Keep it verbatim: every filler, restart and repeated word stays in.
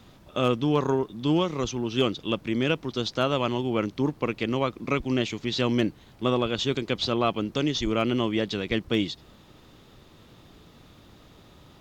eh, dues, dues resolucions. La primera, protestar davant el govern turc perquè no va reconèixer oficialment la delegació que encapçalava Antoni Ciurana en el viatge d'aquell país.